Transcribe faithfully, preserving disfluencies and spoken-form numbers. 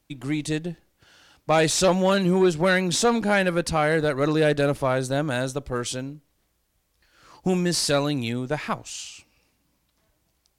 greeted by someone who is wearing some kind of attire that readily identifies them as the person whom is selling you the house.